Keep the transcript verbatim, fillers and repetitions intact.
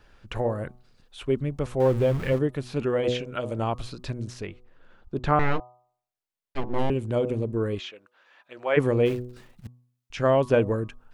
torrent, sweeping before them every consideration of an opposite tendency. The time of no deliberation, and Waverley, Charles Edward,